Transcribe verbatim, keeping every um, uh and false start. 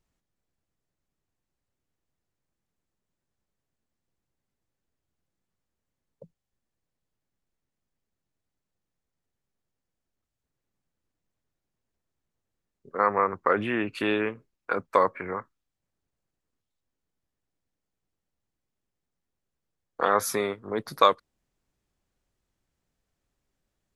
Ah, mano, pode ir que é top, viu? Ah, sim, muito top.